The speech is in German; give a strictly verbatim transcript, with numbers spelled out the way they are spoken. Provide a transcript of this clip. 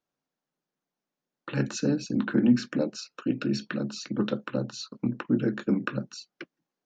Plätze sind Königsplatz, Friedrichsplatz, Lutherplatz und Brüder-Grimm-Platz.